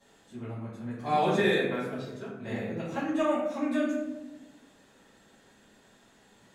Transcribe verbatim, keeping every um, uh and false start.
집을 한번 전해. 아 어제 말씀하셨죠? 네. 근데 환정 황전